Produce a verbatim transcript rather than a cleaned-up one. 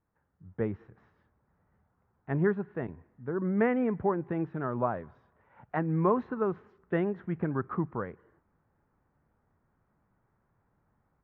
basis. And here's the thing. There are many important things in our lives, and most of those things we can recuperate.